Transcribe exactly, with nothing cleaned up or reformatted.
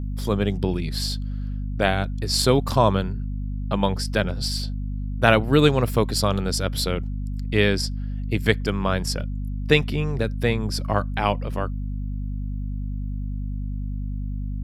limiting beliefs that is so common amongst dentists that I really want to focus on in this episode is a victim mindset, thinking that things are out of our